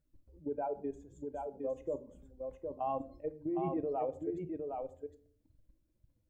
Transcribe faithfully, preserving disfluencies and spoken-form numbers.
without this without this Welsh government. Welsh government. Um, it really um, did allow us to really did allow us to.